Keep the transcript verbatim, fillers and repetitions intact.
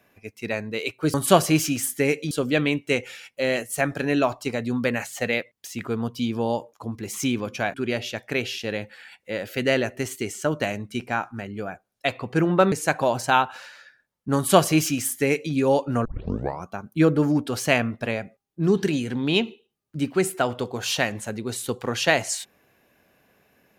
che ti rende, e questo non so se esiste, ovviamente eh, sempre nell'ottica di un benessere psicoemotivo complessivo, cioè tu riesci a crescere eh, fedele a te stessa, autentica, meglio è. Ecco, per un bambino questa cosa non so se esiste, io non l'ho provata. Io ho dovuto sempre nutrirmi di questa autocoscienza, di questo processo